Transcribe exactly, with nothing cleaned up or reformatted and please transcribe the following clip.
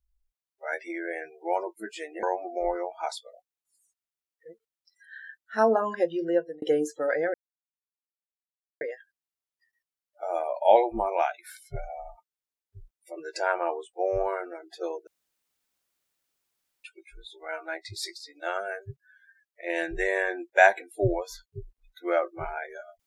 right here in Roanoke, Virginia, Memorial Hospital. Okay. How long have you lived in the Gainesboro area? Uh, all of my life, uh, from the time I was born until the, which was around nineteen sixty-nine, and then back and forth throughout my uh,